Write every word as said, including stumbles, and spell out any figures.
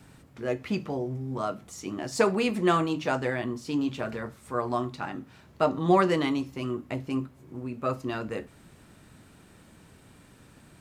like people loved seeing us. So we've known each other and seen each other for a long time. But more than anything, I think we both know that